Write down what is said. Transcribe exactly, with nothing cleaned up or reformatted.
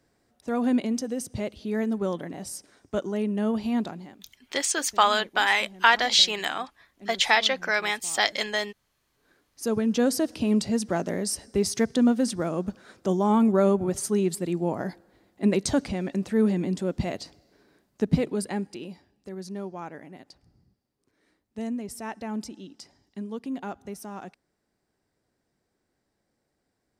Throw him into this pit here in the wilderness, but lay no hand on him. This was followed by Adashino, a tragic romance set in the... So when Joseph came to his brothers, they stripped him of his robe, the long robe with sleeves that he wore, and they took him and threw him into a pit. The pit was empty. There was no water in it. Then they sat down to eat, and looking up, they saw a...